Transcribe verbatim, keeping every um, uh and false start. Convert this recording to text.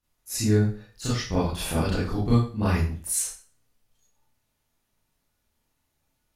Siehe zur Sportfördergruppe Mainz.